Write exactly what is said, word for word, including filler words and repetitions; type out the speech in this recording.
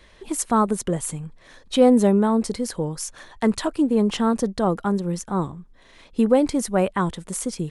his father's blessing, Jianzhou mounted his horse, and tucking the enchanted dog under his arm, he went his way out of the city.